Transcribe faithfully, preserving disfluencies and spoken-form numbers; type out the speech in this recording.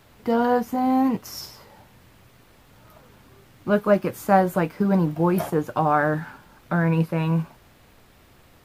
doesn't look like it says like who any voices are or anything.